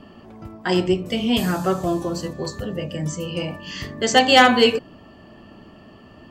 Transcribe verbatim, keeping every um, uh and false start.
आइए देखते हैं यहाँ पर कौन कौन से पोस्ट पर वैकेंसी है। जैसा कि आप देख